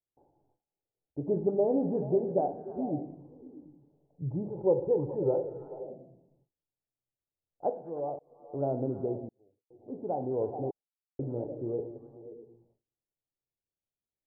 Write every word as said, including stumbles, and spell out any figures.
Because the man who just gave that speech, Jesus loves him too, right? I grew up around many gay people. At least that I knew of, maybe ignorant to it.